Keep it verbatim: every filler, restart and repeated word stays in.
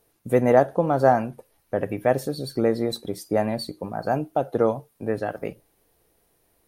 Venerat com a sant per diverses esglésies cristianes i com a sant patró de Jardí.